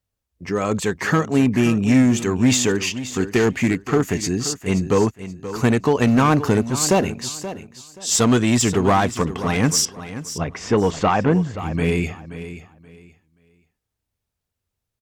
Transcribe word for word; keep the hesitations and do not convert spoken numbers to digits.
Drugs are currently being used or researched for therapeutic purposes in both clinical and non-clinical settings. Some of these are derived from plants, like psilocybin. You may